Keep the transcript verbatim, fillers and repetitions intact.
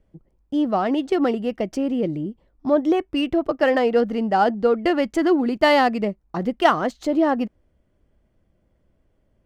ಈ ವಾಣಿಜ್ಯ ಮಳಿಗೆ ಕಚೇರಿಯಲ್ಲಿ ಮೊದ್ಲೇ ಪೀಠೋಪಕರಣ ಇರೋದ್ರಿಂದ ದೊಡ್ಡ ವೆಚ್ಚದ ಉಳಿತಾಯ ಆಗಿದೆ. ಅದಕ್ಕೆ ಆಶ್ಚರ್ಯ ಆಗಿದೆ.